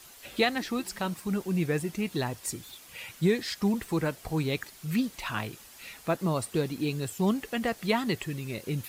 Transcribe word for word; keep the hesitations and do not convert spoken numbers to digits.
Jana Schulz kam von der Universität Leipzig. Hier stund vor das Projekt Vitae, was man aus der die irgende Sund und der Bjarnetünninge in